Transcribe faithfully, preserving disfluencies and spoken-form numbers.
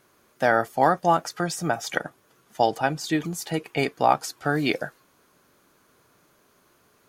There are four blocks per semester; full-time students take eight blocks per year.